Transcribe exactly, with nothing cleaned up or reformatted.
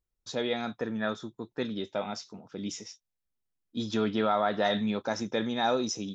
se habían terminado su cóctel y estaban así como felices. Y yo llevaba ya el mío casi terminado y seguí